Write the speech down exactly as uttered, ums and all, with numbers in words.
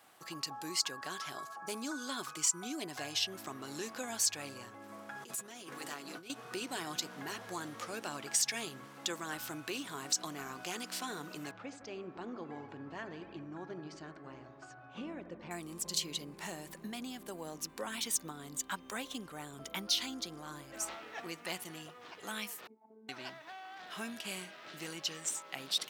Looking to boost your gut health? Then you'll love this new innovation from Maluka Australia. It's made with our unique B-Biotic M A P one probiotic strain, derived from beehives on our organic farm in the pristine Bungalwalbin Valley in northern New South Wales. Here at the Perrin Institute in Perth, many of the world's brightest minds are breaking ground and changing lives. With Bethany, life, living. Home care, villages, aged care.